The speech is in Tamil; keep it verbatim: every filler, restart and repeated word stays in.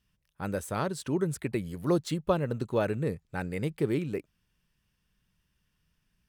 அந்த சார் ஸ்டூடண்ட்ஸ் கிட்ட இவ்ளோ சீப்பா நடந்துக்குவாருன்னு நான் நினைக்கவே இல்லை.